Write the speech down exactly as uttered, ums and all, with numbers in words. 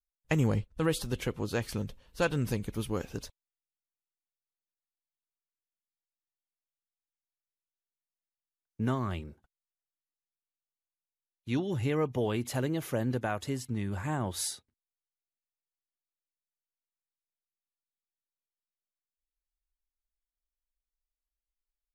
Anyway, the rest of the trip was excellent, so I didn't think it was worth it. nine. You will hear a boy telling a friend about his new house.